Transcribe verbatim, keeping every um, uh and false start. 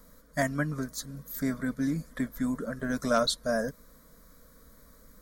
Edmund Wilson favourably reviewed Under a Glass Bell.